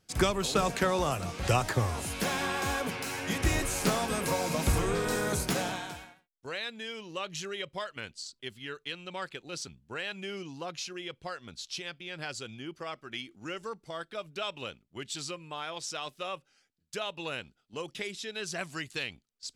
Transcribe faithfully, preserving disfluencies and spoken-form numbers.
Discover South Carolina dot com. Brand new luxury apartments. If you're in the market, listen. Brand new luxury apartments. Champion has a new property, River Park of Dublin, which is a mile south of Dublin. Location is everything.